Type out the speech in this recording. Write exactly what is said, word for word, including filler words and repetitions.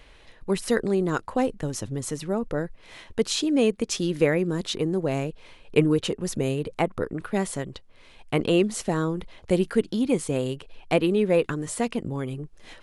were certainly not quite those of Missus Roper, but she made the tea very much in the way in which it was made at Burton Crescent, and Ames found that he could eat his egg, at any rate on the second morning,